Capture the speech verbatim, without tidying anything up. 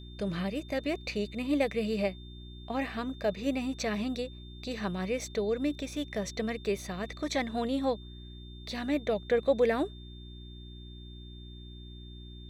तुम्हारी तबीयत ठीक नहीं लग रही है और हम कभी नहीं चाहेंगे कि हमारे स्टोर में किसी कस्टमर के साथ कुछ अनहोनी हो। क्या मैं डॉक्टर को बुलाऊँ?